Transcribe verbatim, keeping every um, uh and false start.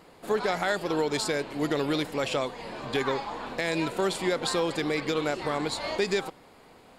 First got hired for the role, they said, we're going to really flesh out Diggle. And the first few episodes, they made good on that promise. They did.